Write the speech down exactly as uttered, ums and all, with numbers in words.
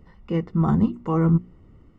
get money, borrow